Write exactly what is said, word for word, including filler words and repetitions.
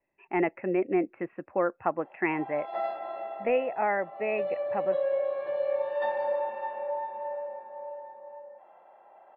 and a commitment to support public transit. They are big public